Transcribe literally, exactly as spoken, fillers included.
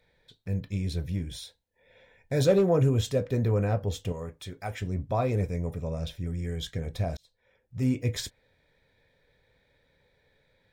and ease of use. As anyone who has stepped into an Apple store to actually buy anything over the last few years can attest, the ex-